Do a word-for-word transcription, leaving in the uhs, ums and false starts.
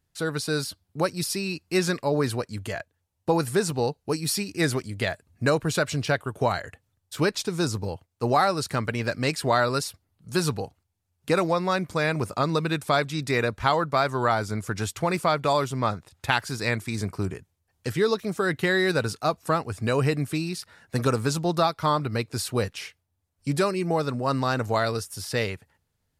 services, what you see isn't always what you get. But with Visible, what you see is what you get. No perception check required. Switch to Visible, the wireless company that makes wireless visible. Get a one-line plan with unlimited five G data powered by Verizon for just twenty-five dollars a month, taxes and fees included. If you're looking for a carrier that is upfront with no hidden fees, then go to visible dot com to make the switch. You don't need more than one line of wireless to save.